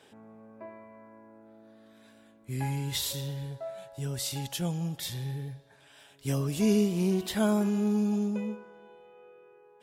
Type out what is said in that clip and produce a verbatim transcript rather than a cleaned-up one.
于是游戏终止，又一场